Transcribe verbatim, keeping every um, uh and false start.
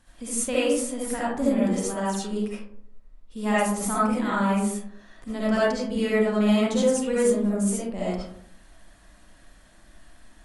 His face has got thinner this last week. He has the sunken eyes, the neglected beard of a man just risen from sickbed.